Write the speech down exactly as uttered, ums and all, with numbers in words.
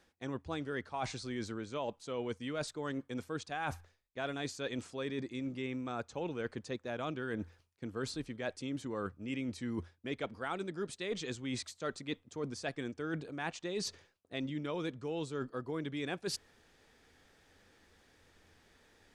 and we're playing very cautiously as a result. So with the U S scoring in the first half, got a nice uh, inflated in-game uh, total there, could take that under. And conversely, if you've got teams who are needing to make up ground in the group stage as we start to get toward the second and third match days, and you know that goals are, are going to be an emphasis,